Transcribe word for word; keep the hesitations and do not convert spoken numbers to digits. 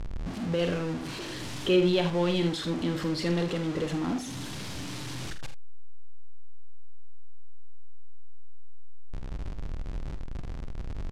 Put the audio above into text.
ver qué días voy en, su, en función del que me interesa más.